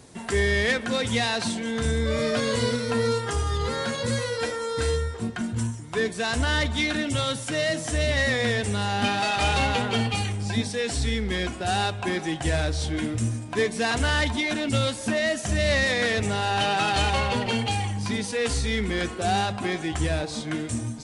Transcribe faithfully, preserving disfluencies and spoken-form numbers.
Φεύγω, γεια σου, δεν ξαναγυρνώ σε σένα. Ζήσε εσύ με τα παιδιά σου, δεν ξαναγυρνώ σε σένα. Ζήσε εσύ με τα παιδιά σου.